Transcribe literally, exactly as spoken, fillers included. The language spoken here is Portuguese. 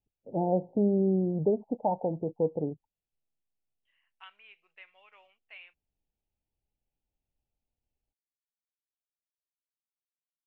é, se identificar como pessoa preta. Amigo, demorou um tempo.